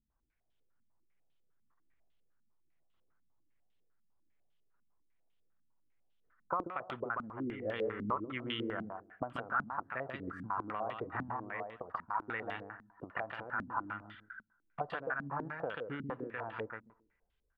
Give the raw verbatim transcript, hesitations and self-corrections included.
ก็ปัจจุบันที่ไอ้รถ อี วี อ่ะมันสามารถขับได้ถึงสามร้อยถึงห้าร้อยต่อชาร์จเลยนะจากการทำทางเพราะฉะนั้นถ้าเกิดที่จะเดินทางไป